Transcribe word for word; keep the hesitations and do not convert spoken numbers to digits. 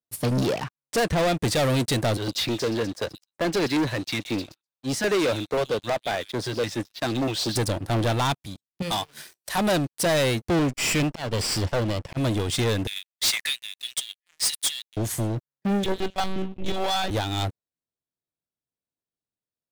分野啊。在台湾比较容易见到就是清真认证，但这个已经是很接近了。以色列有很多的 rabbi， 就是类似像牧师这种，他们叫拉比啊、嗯哦。他们在不宣道的时候呢，他们有些人的写根的工作是做屠夫，嗯，就是帮牛啊、羊啊。